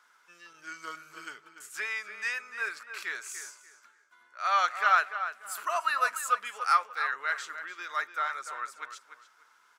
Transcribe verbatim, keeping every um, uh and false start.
Zaininnicus. Oh god, it's probably like some people out there who actually really like dinosaurs, which